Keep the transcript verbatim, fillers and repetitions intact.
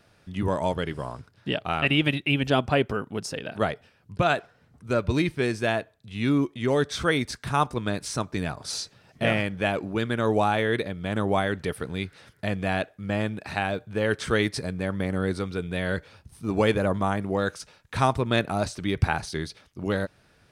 you are already wrong. Yeah, um, and even even John Piper would say that. Right, but the belief is that you your traits complement something else. Yeah. And that women are wired and men are wired differently, and that men have their traits and their mannerisms and their the way that our mind works complement us to be a pastors, where